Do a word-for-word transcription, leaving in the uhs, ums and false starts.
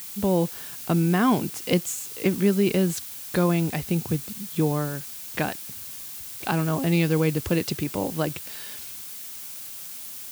amount. It's it really is going, I think, with your gut. I don't know any other way to put it to people. Like,